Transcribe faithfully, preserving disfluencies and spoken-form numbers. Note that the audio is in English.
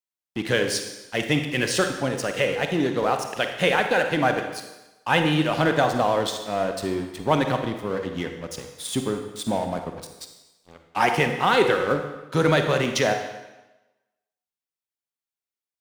Because I think in a certain point, it's like, hey, I can either go outside, like, hey, I've got to pay my bills. I need one hundred thousand dollars uh, to, to run the company for a year, let's say, super small micro business. I can either go to my buddy Jeff